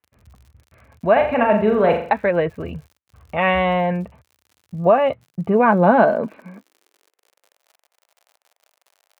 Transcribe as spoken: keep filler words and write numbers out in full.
What can I do like effortlessly? And what do I love?